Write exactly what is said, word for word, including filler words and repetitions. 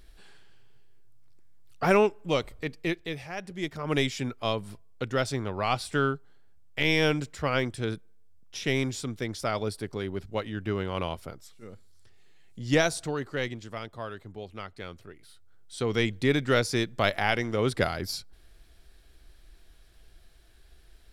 I don't look, it, it, it had to be a combination of addressing the roster and trying to change some things stylistically with what you're doing on offense. Sure. Yes, Torrey Craig and Javon Carter can both knock down threes. So they did address it by adding those guys.